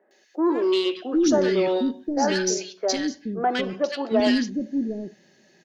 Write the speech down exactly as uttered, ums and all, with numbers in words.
cuner, custodor, salsitxes, menús de pollets.